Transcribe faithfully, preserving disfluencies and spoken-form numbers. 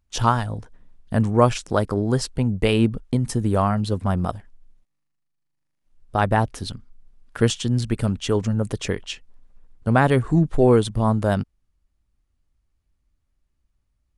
child, and rushed like a lisping babe into the arms of my mother. By baptism, Christians become children of the Church, no matter who pours upon them.